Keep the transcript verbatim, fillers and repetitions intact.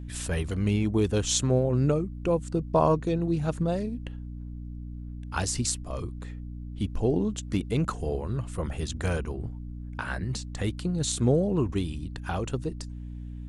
Favour me with a small note of the bargain we have made." As he spoke, he pulled the inkhorn from his girdle, and, taking a small reed out of it,